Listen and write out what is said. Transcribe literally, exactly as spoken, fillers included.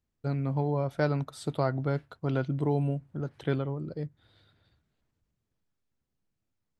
لان هو فعلا قصته عجباك، ولا البرومو ولا التريلر ولا ايه؟